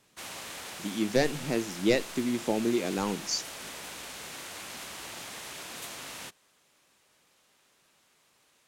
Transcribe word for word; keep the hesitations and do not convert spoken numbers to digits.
The event has yet to be formally announced.